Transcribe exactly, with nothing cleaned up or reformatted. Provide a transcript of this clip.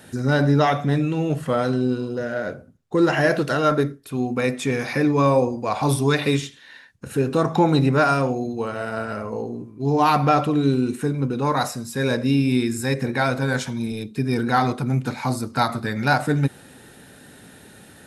الزنادقة دي ضاعت منه، فال كل حياته اتقلبت وبقتش حلوة وبقى حظه وحش في إطار كوميدي بقى و... وهو قعد بقى طول الفيلم بيدور على السلسلة دي ازاي ترجع له تاني عشان يبتدي يرجع له تميمة الحظ بتاعته تاني. لا فيلم